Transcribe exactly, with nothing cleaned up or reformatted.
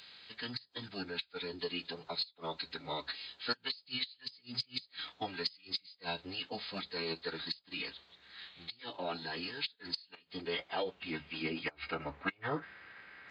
inwoners berin direk om afsprake te maak vir bestuurslisensies om lisensies te hernie of voertuie te registreer. D A-leiers insluitende L P W Jafta Makwena,